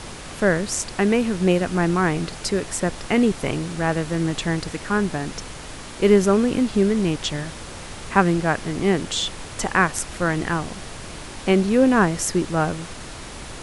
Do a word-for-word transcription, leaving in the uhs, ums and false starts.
First, I may have made up my mind to accept anything rather than return to the convent. It is only in human nature, having got an inch, to ask for an ell. And you and I, sweet love,